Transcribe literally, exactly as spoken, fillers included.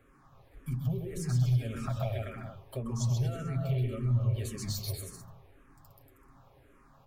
y pude salir del jacal como si nada de aquello no hubiese existido.